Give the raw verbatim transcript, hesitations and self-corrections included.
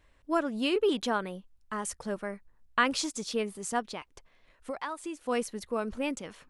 "What'll you be, Johnny?" asked Clover, anxious to change the subject, for Elsie's voice was growing plaintive.